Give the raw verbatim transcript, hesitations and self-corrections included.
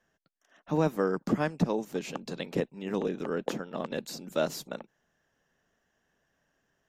However, Prime Television didn't get nearly the return on its investment.